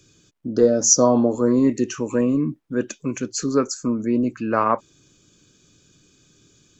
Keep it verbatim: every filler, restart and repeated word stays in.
Der Saint-Maurice de Touraine wird unter Zusatz von wenig Lab